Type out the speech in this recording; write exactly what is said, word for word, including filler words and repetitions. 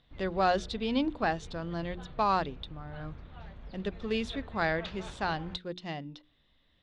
There was to be an inquest on Leonard's body tomorrow, and the police required his son to attend.